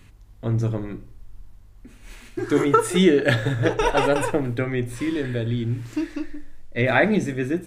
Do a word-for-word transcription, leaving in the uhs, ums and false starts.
unserem Domizil, also unserem Domizil in Berlin. Ey, eigentlich, wir sitzen